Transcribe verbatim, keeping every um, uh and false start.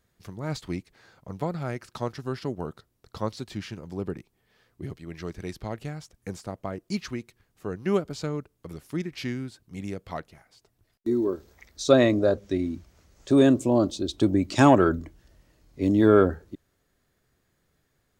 from last week on von Hayek's controversial work, The Constitution of Liberty. We hope you enjoy today's podcast and stop by each week for a new episode of the Free to Choose Media Podcast. You were saying that the two influences to be countered in your